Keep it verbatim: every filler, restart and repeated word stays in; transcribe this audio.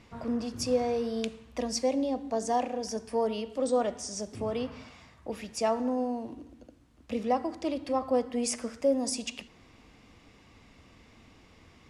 кондиция и трансферния пазар затвори, прозорец затвори официално. Привлякохте ли това, което искахте на всички?